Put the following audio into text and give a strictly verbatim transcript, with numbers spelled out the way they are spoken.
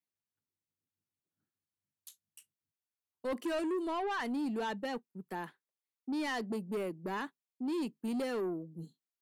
Òkè Olúmọ wà ní ìlú Abẹ́òkúta ní agbègbè Ẹ̀gbá ní ìpínlẹ̀ Ògùn.